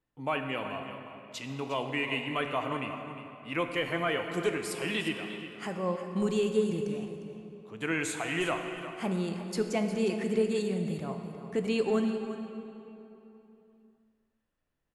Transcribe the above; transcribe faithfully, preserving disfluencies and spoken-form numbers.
말미암아 진노가 우리에게 임할까 하노니 이렇게 행하여 그들을 살리리라 하고 무리에게 이르되 그들을 살리라 하니 족장들이 그들에게 이른 대로 그들이 온